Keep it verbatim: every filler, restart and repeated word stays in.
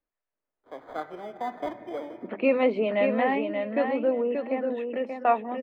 Só viram um concerto dele. Porque imagina, Porque imagina nem pelo The Weeknd os preços estavam